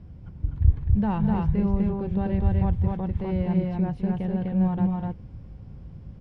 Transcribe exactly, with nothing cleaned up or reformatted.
Da, da, este o jucătoare foarte, foarte ambițioasă, chiar dacă nu arată